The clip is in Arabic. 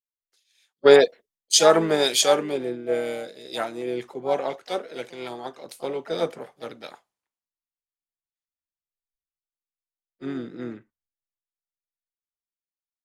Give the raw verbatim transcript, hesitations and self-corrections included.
وشرم شرم لل يعني للكبار أكتر، لكن لو معاك أطفال وكده تروح غردقة. إمم، إمم.